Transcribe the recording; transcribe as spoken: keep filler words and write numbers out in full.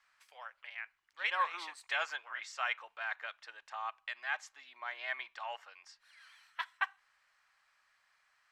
for it, man. Raider you know who doesn't recycle back up to the top, and that's the Miami Dolphins.